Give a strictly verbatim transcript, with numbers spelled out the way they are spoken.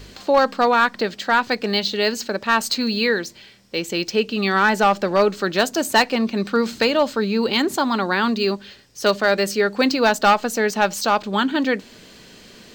for proactive traffic initiatives for the past two years. They say taking your eyes off the road for just a second can prove fatal for you and someone around you. So far this year, Quinte West officers have stopped one hundred